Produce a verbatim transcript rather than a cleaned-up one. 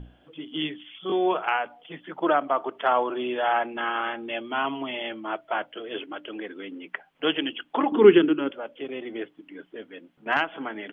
kuti isu hatisi kuramba kutaurirana nemamwe mapato ezvematongerwo enyika. Ndo chinhu chikurukuru chandinoda kuti vateereri vestudio seven nhasi manheru